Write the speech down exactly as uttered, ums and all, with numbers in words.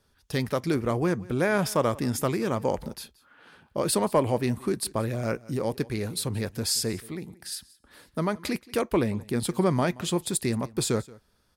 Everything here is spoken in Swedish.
tänkt att lura webbläsare att installera vapnet? Ja, i sådana fall har vi en skyddsbarriär i A T P som heter Safe Links. När man klickar på länken så kommer Microsofts system att besöka